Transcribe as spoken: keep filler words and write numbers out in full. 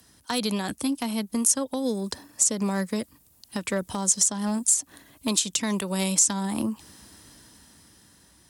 "I did not think I had been so old," said Margaret, after a pause of silence, and she turned away, sighing.